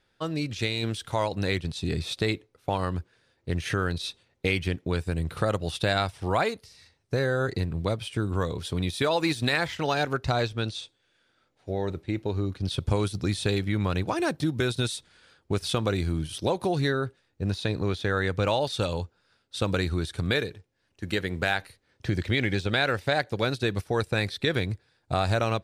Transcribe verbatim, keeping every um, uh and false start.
On the James Carlton Agency, a State Farm insurance agent with an incredible staff right there in Webster Grove. So when you see all these national advertisements for the people who can supposedly save you money, why not do business with somebody who's local here in the Saint Louis area, but also somebody who is committed to giving back to the community? As a matter of fact, the Wednesday before Thanksgiving, uh, head on up